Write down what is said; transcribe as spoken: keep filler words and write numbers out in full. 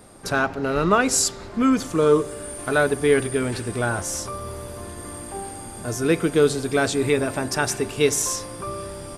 Tap, and then a nice smooth flow allow the beer to go into the glass. As the liquid goes into the glass, you hear that fantastic hiss.